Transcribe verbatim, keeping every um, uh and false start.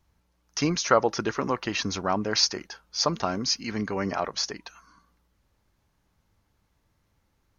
Teams travel to different locations around their state, sometimes even going out of state.